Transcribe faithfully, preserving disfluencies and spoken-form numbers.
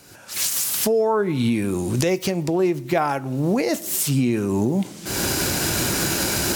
for you. They can believe God with you.